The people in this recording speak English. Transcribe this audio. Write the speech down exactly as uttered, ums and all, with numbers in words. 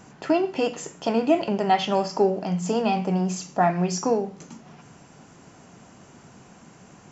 Twin Peaks Canadian International School and Saint Anthony's Primary School.